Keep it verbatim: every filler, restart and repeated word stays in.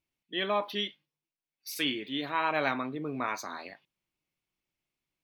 นี่รอบที่สี่ที่ห้าได้แล้วมั้งที่มึงมาสายอ่ะ